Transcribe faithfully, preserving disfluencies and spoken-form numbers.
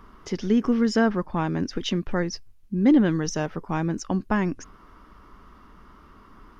legal reserve requirements which impose minimum reserve requirements on banks.